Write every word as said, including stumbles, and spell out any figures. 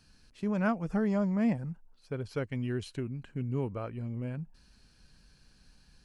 "She went out with her young man," said a second-year student who knew about young men.